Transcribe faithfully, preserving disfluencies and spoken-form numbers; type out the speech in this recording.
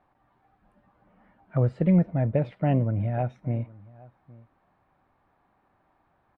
I was sitting with my best friend when he asked me.